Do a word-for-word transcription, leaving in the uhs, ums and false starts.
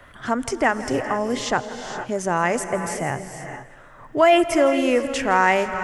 Humpty Dumpty only shut his eyes and said, "Wait till you've tried